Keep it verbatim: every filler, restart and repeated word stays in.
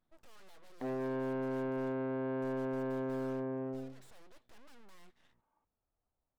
Thật sự rất cảm ơn bà.